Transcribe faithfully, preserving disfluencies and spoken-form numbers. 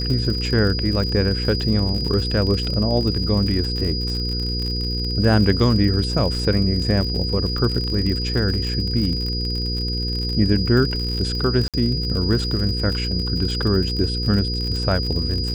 Societies of charity like that of Châtillon were established on all the de Gondi estates, Madame de Gondi herself setting the example of what a perfect lady of charity should be. Neither dirt, discourtesy, nor risk of infection could discourage this earnest disciple of Vincent.